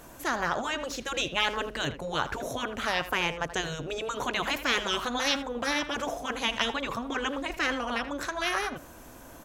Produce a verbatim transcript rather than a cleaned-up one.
สาระเว้ยมึงคิดดูดิงานวันเกิดกูอะทุกคนพาแฟนมาเจอมีมึงคนเดียวให้แฟนรอข้างล่างมึงบ้าป่ะทุกคนแฮงเอาท์กันอยู่ข้างบนแล้วมึงให้แฟนรอรับมึงข้างล่าง